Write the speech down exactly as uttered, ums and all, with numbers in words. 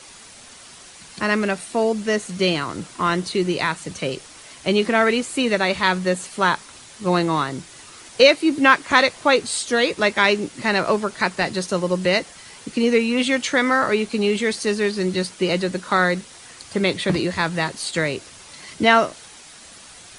And I'm going to fold this down onto the acetate. And you can already see that I have this flap going on. If you've not cut it quite straight, like I kind of overcut that just a little bit, you can either use your trimmer or you can use your scissors and just the edge of the card to make sure that you have that straight. Now,